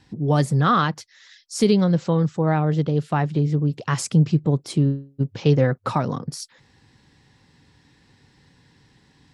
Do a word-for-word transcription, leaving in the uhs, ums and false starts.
was not sitting on the phone four hours a day, five days a week, asking people to pay their car loans.